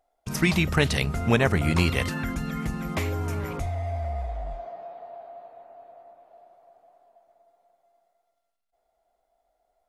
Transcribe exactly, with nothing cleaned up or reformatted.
three D printing whenever you need it.